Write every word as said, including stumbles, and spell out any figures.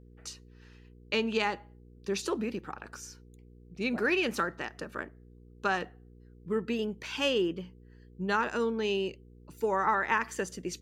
And yet they're still beauty products. The ingredients aren't that different, but we're being paid not only for our access to these